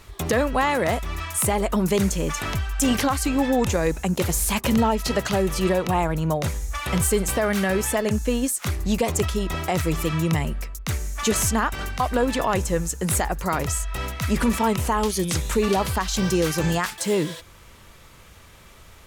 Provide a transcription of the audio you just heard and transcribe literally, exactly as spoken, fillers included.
Don't wear it, sell it on Vinted. Declutter your wardrobe and give a second life to the clothes you don't wear anymore. And since there are no selling fees, you get to keep everything you make. Just snap, upload your items and set a price. You can find thousands of pre-loved fashion deals on the app too.